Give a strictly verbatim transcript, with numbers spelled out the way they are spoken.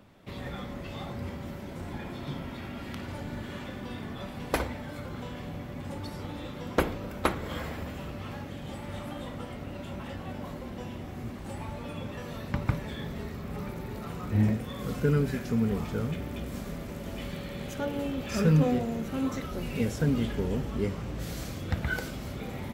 네. 어떤 음식 주문했죠? 선, 전통 선지, 선지국. 예, 선지국. 예.